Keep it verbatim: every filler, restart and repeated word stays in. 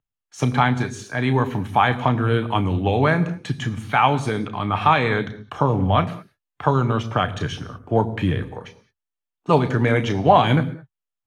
Sometimes it's anywhere from five hundred on the low end to two thousand on the high end per month per nurse practitioner or P A, of course. So if you're managing one,